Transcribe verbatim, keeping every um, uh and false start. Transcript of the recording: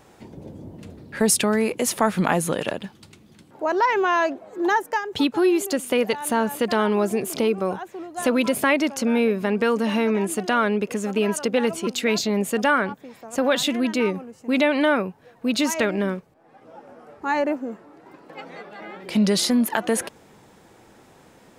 Her story is far from isolated. People used to say that South Sudan wasn't stable, so we decided to move and build a home in Sudan because of the instability situation in Sudan. So what should we do? We don't know. We just don't know. Conditions at this